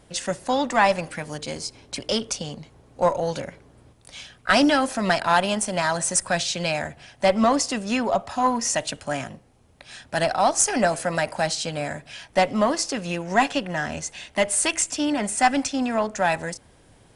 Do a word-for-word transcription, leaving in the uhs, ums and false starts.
for full driving privileges to eighteen or older. I know from my audience analysis questionnaire that most of you oppose such a plan. But I also know from my questionnaire that most of you recognize that sixteen and seventeen-year-old drivers